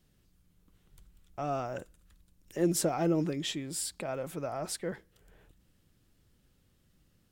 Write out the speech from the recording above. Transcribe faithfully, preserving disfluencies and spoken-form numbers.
Uh, and so I don't think she's got it for the Oscar.